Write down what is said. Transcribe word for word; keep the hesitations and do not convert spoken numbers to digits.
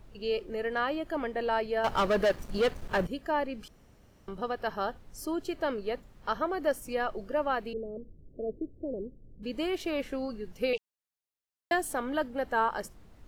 ये निर्णायकमण्डलाय अवदत् यत् अधिकारिभिः सम्भवतः सूचितं यत् अहमदस्य उग्रवादीनां प्रशिक्षणं विदेशेषु युद्धेषु संलग्नता अस्ति।